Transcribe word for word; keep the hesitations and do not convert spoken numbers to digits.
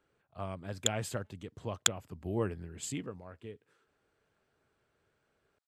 um, as guys start to get plucked off the board in the receiver market.